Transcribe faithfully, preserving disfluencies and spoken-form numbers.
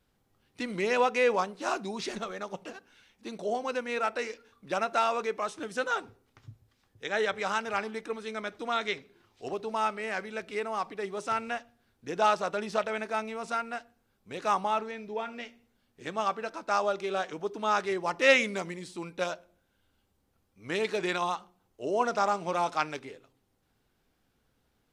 ඉතින් මේ වගේ වංචා දූෂණ වෙනකොට ඉතින් කොහොමද මේ රටේ ජනතාවගේ ප්‍රශ්න විසඳන්නේ? ඒකයි අපි අහන්නේ රනිල් වික්‍රමසිංහ මැතිතුමාගෙන්. ඔබතුමා මේ ඇවිල්ලා කියනවා අපිට ඉවසන්න දෙදාස් හතළිස් අට වෙනකන් ඉවසන්න. මේක අමාරුවෙන් දුවන්නේ. එහෙම අපිට කතාවල් කියලා ඔබතුමාගේ වටේ ඉන්න මිනිස්සුන්ට මේක දෙනවා ඕන තරම් හොරා කන්න කියලා.